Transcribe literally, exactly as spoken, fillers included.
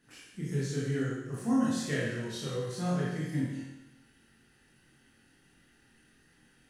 because of your performance schedule. So it's not like you can